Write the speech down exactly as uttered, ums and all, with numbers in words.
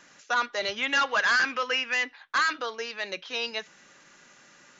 something. And you know what I'm believing? I'm believing the king is